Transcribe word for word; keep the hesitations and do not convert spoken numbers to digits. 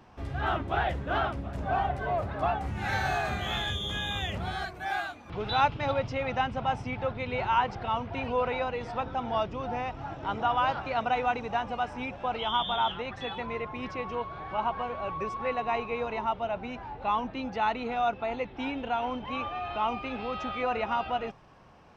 गुजरात में हुए छह विधानसभा सीटों के लिए आज काउंटिंग हो रही है और इस वक्त हम मौजूद हैं अहमदाबाद की अमराईवाड़ी विधानसभा सीट पर। यहाँ पर आप देख सकते हैं मेरे पीछे जो वहाँ पर डिस्प्ले लगाई गई और यहाँ पर अभी काउंटिंग जारी है और पहले तीन राउंड की काउंटिंग हो चुकी है और यहाँ पर